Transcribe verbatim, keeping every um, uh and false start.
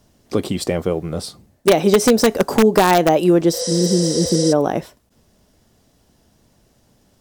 Lakeith Stanfield in this. Yeah, he just seems like a cool guy that you would just meet in real life.